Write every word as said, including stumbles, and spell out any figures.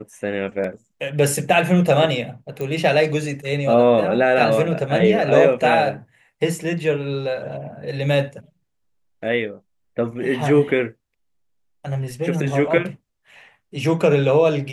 السينما فعلا. بس بتاع ألفين وثمانية، ما تقوليش عليا جزء تاني ولا اه بتاع لا لا بتاع هو- ألفين وثمانية ايوه اللي هو ايوه فعلا. بتاع هيث ليدجر ال- اللي مات ده. ايوه. طب الجوكر؟ انا بالنسبه لي يا شفت نهار ابيض. الجوكر؟ جوكر اللي هو